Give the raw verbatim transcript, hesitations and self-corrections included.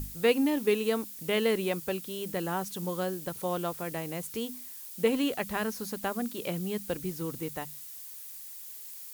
Wegener William डेलेरियम्पल की the last Mughal the fall of a dynasty, Delhi अठारह सौ सत्तावन की अहमियत पर भी जोर देता है।